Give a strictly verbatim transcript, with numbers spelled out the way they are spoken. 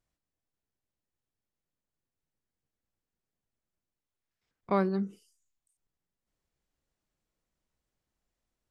Olha,